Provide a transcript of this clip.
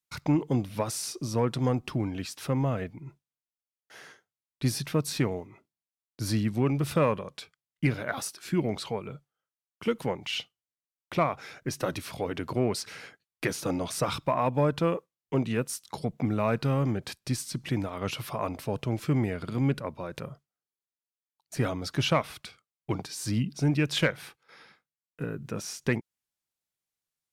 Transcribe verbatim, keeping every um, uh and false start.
beachten und was sollte man tunlichst vermeiden? Die Situation. Sie wurden befördert. Ihre erste Führungsrolle. Glückwunsch. Klar ist da die Freude groß. Gestern noch Sachbearbeiter und jetzt Gruppenleiter mit disziplinarischer Verantwortung für mehrere Mitarbeiter. Sie haben es geschafft und Sie sind jetzt Chef. Äh, das denken